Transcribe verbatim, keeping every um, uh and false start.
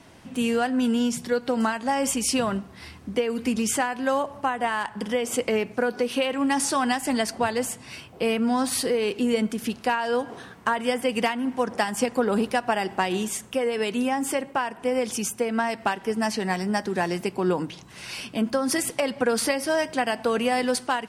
al ministro tomar la decisión de utilizarlo para res, eh, proteger unas zonas en las cuales hemos eh, identificado áreas de gran importancia ecológica para el país que deberían ser parte del sistema de parques nacionales naturales de Colombia. Entonces, el proceso de declaratoria de los parques